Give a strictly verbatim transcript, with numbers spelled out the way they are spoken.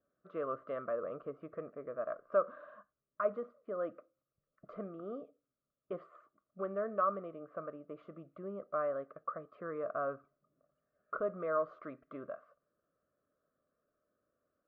J Lo stan, by the way, in case you couldn't figure that out. So I just feel like, to me, if when they're nominating somebody, they should be doing it by like a criteria of, could Meryl Streep do this?